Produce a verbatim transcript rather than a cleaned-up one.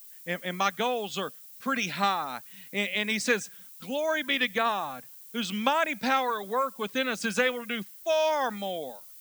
and, and my goals are pretty high. And, and he says, glory be to God, whose mighty power at work within us is able to do far more